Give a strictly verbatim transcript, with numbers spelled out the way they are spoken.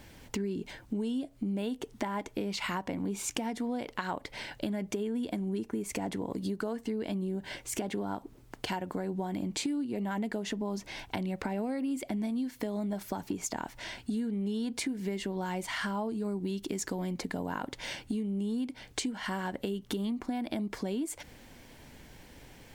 Three, we make that ish happen. We schedule it out in a daily and weekly schedule. You go through and you schedule out category one and two, your non-negotiables and your priorities, and then you fill in the fluffy stuff. You need to visualize how your week is going to go out. You need to have a game plan in place